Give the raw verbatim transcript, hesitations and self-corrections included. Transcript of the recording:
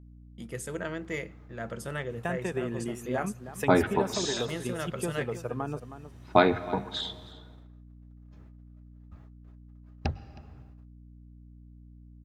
y que seguramente la persona que te está diciendo del cosas Islam feas se inspira sobre los principios de los hermanos. Firefox.